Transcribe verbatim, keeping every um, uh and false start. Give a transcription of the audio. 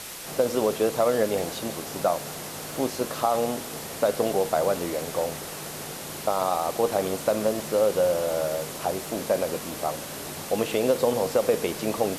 但是我觉得台湾人民很清楚知道，富士康在中国百万的员工，那郭台铭三分之二的财富在那个地方。我们选一个总统是要被北京控